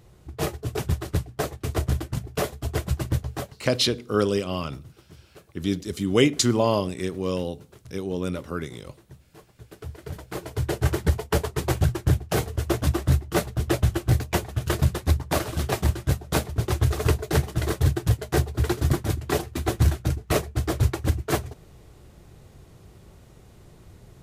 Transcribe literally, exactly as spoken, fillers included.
Catch it early on. If you if you wait too long, it will it will end up hurting you.